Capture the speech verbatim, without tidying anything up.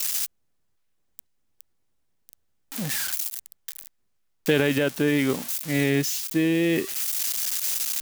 Pero ahí ya te digo, este